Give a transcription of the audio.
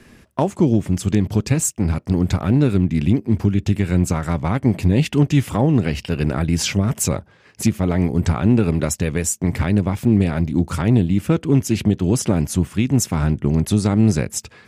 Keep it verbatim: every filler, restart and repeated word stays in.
Aufgerufen zu den Protesten hatten unter anderem die linken Politikerin Sarah Wagenknecht und die Frauenrechtlerin Alice Schwarzer. Sie verlangen unter anderem, dass der Westen keine Waffen mehr an die Ukraine liefert und sich mit Russland zu Friedensverhandlungen zusammensetzt.